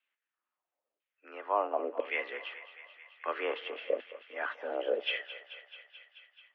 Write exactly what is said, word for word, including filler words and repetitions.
Nie wolno mi powiedzieć. Powieście się. Ja chcę żyć.